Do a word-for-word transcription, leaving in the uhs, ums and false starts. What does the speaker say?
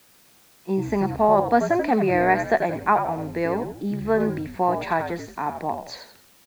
In Singapore, a person can be arrested and out on bail even before charges are brought.